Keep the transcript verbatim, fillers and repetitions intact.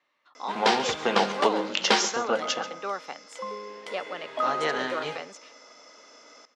Mau spin-off po часто плаче. Endorphins. Yet when it comes to endorphins,